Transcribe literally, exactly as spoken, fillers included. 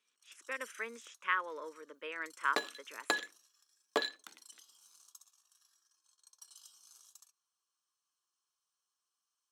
She spread a fringed towel over the barren top of the dresser.